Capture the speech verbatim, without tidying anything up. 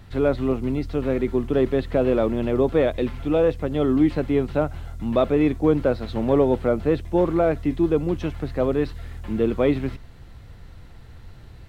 Los ministros de Agricultura y Pesca de la Unión Europea. El titular español Luis Atienza va a pedir cuentas a su homólogo francés por la actitud de muchos pescadores del país vecino.